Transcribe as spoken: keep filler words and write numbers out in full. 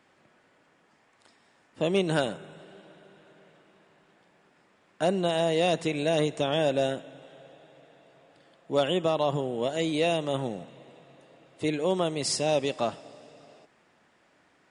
فمنها أن آيات الله تعالى وعبره وأيامه في الأمم السابقة